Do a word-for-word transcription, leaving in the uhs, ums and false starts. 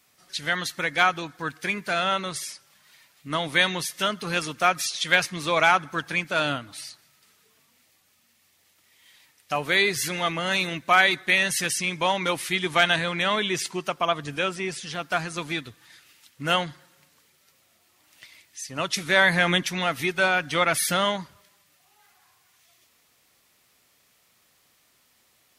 tivermos pregado por trinta anos, não vemos tanto resultado se tivéssemos orado por trinta anos. Talvez uma mãe, um pai pense assim, bom, meu filho vai na reunião, ele escuta a palavra de Deus e isso já está resolvido. Não. Se não tiver realmente uma vida de oração,